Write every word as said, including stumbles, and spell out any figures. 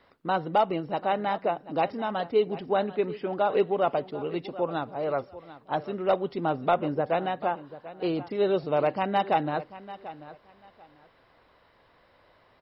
mazimbabwe zvakanaka ngatinamatei kuti kuwanikwe mushonga wekurapa chirwere checoronavirus asi ndoda kuti mazimbabwe zvakanaka tive zuva rakanaka nhasi